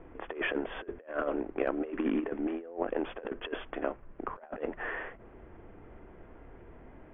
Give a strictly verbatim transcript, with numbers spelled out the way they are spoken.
station, sit down, you know, maybe eat a meal instead of just, you know, grabbing